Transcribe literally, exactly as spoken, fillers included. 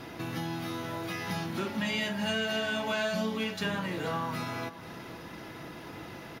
But me and her, well, we've done it all.